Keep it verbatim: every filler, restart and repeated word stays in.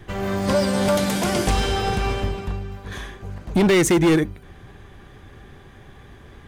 இன்றைய செய்தி